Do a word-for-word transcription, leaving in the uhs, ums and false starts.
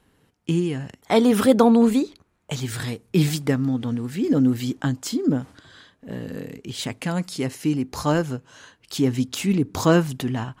Et, euh, elle est vraie dans nos vies ? Elle est vraie, évidemment, dans nos vies, dans nos vies intimes. Euh, et chacun qui a fait les preuves, qui a vécu les preuves de la,